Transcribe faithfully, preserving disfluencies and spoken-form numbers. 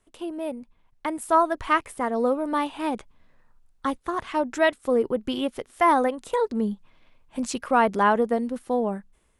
came in and saw the pack saddle over my head. I thought how dreadful it would be if it fell and killed me, and she cried louder than before.